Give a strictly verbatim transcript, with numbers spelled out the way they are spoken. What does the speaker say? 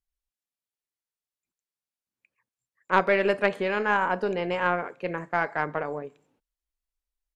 Ah, pero le trajeron a, a tu nene a que nazca acá en Paraguay.